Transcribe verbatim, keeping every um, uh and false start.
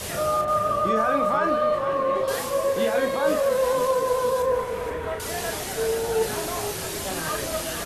You having fun? You having fun?